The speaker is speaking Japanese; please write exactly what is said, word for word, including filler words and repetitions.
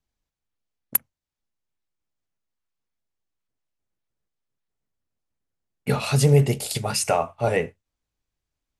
いや、初めて聞きました。はい。